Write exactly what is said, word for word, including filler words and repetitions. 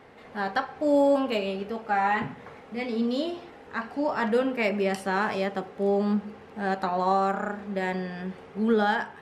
uh, tepung kayak gitu kan. Dan ini aku adon kayak biasa ya, tepung, uh, telur dan gula.